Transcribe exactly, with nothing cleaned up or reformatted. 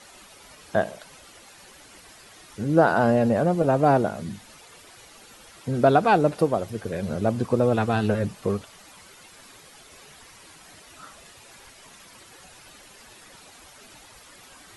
أ- لا يعني انا بلعبها على بلعبها على اللابتوب على فكره، يعني اللاب دي كلها بلعبها على اللاب برضه.